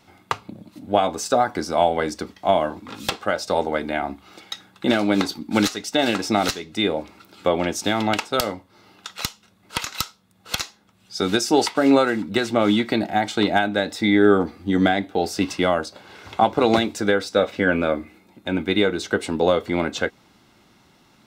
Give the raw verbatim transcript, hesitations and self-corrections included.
while the stock is always de or depressed all the way down. You know, when it's, when it's extended, it's not a big deal. But when it's down like so, so this little spring-loaded gizmo, you can actually add that to your your Magpul C T Rs. I'll put a link to their stuff here in the in the video description below if you want to check.